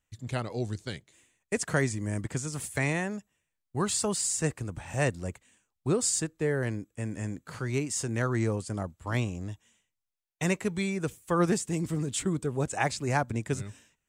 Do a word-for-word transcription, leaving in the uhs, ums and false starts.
you can kind of overthink. It's crazy, man, because as a fan, we're so sick in the head. Like, we'll sit there and, and, and create scenarios in our brain, and it could be the furthest thing from the truth of what's actually happening. Because yeah.